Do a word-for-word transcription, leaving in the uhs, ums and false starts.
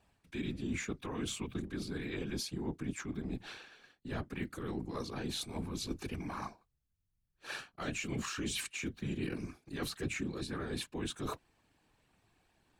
Впереди еще трое суток без Ариэля с его причудами. Я прикрыл глаза и снова задремал. Очнувшись в четыре, я вскочил, озираясь в поисках